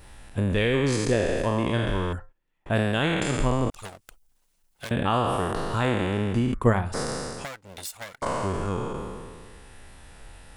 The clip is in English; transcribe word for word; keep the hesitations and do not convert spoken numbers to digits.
and there sat on the emperor a knight upon the top, and Alfred, hiding in deep grass, hardened his heart with hope.